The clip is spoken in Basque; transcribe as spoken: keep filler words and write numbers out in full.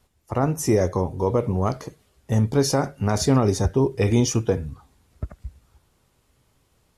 Frantziako Gobernuak enpresa nazionalizatu egin zuten.